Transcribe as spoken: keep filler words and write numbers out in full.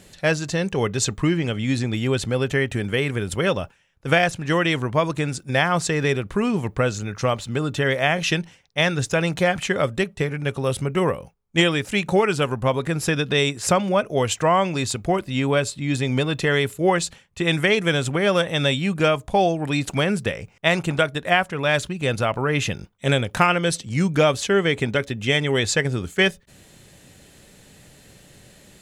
hesitant or disapproving of using the U S military to invade Venezuela, the vast majority of Republicans now say they'd approve of President Trump's military action and the stunning capture of dictator Nicolas Maduro. Nearly three-quarters of Republicans say that they somewhat or strongly support the U S using military force to invade Venezuela in the YouGov poll released Wednesday and conducted after last weekend's operation. In an Economist YouGov survey conducted January second through the fifth,